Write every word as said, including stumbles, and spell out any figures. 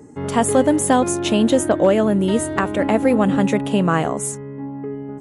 Tesla themselves changes the oil in these after every one hundred K miles.